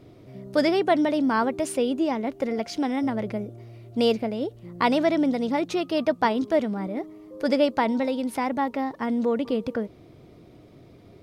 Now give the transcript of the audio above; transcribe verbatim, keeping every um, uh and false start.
புதுகை பண்பலை மாவட்ட செய்தியாளர் திரு லக்ஷ்மணன் அவர்கள். நேர்களே, அனைவரும் இந்த நிகழ்ச்சியை கேட்டு பயன்பெறுமாறு புதுகை பண்பலையின் சார்பாக அன்போடு கேட்டுக்கொள்.